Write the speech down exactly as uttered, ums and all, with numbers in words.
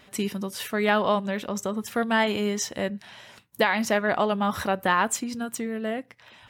Want dat is voor jou anders als dat het voor mij is. En daarin zijn weer allemaal gradaties natuurlijk.